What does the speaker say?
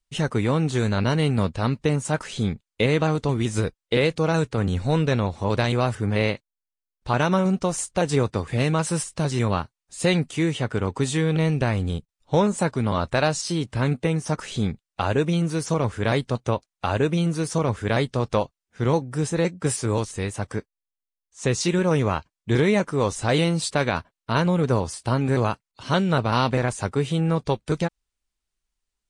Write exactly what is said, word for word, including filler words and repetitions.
せんきゅうひゃくよんじゅうななねんの短編作品、About with A Trout日本での邦題は不明。パラマウントスタジオとフェーマススタジオは、せんきゅうひゃくろくじゅうねんだいに、本作の新しい短編作品、アルビンズソロフライトと、アルビンズソロフライトと、フロッグスレッグスを制作。セシル・ロイは、ルル役を再演したが、アーノルド・スタングは、ハンナ・バーベラ作品のトップキャ